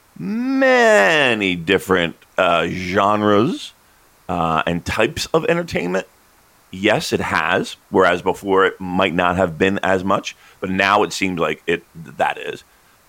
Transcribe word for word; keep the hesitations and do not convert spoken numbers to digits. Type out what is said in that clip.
many different uh, genres uh, and types of entertainment. Yes, it has, whereas before it might not have been as much, but now it seems like it that is.